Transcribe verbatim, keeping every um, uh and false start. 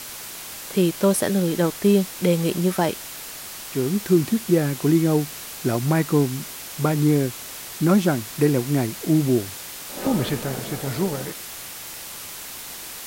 thì tôi sẽ là người đầu tiên đề nghị như vậy. Trưởng thương thuyết gia của Liên Âu là ông Michael Barnier nói rằng đây là một ngày u buồn.